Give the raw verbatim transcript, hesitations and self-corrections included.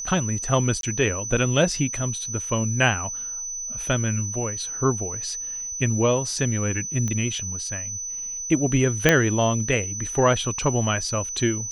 Kindly tell Mister Dale that unless he comes to the phone now," a feminine voice, her voice, in well-simulated indignation was saying, "it will be a very long day before I shall trouble myself to